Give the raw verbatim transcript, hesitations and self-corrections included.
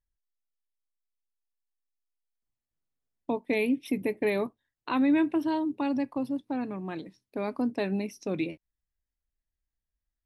Ok, sí te creo. A mí me han pasado un par de cosas paranormales. Te voy a contar una historia.